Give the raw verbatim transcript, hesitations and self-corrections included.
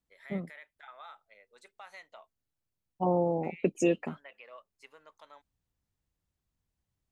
でハイカレクターは、うんえー、ごじゅっパーセント。おー、普通か。なんだけど、自分の好み